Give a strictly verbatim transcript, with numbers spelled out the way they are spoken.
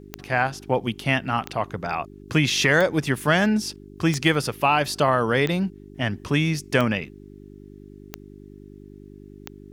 Cast What We Can't Not Talk About. Please share it with your friends. Please give us a five-star rating, and please donate.